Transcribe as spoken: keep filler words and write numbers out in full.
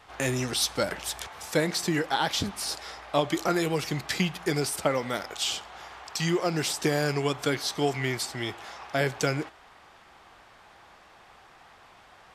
any respect. Thanks to your actions, I'll be unable to compete in this title match. Do you understand what this gold means to me? I have done